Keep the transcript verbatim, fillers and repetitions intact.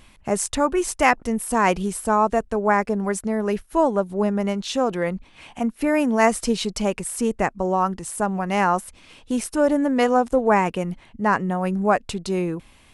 As Toby stepped inside, he saw that the wagon was nearly full of women and children, and fearing lest he should take a seat that belonged to someone else, he stood in the middle of the wagon, not knowing what to do.